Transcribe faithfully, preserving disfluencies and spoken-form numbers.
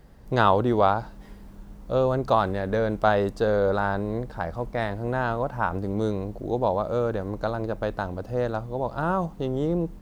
เหงาดิวะเออวันก่อนเนี่ยเดินไปเจอร้านขายข้าวแกงข้างหน้าก็ถามถึงมึงกูก็บอกว่าเออเดี๋ยวมันกำลังจะไปต่างประเทศแล้วเขาก็บอกอ้าวอย่างนี้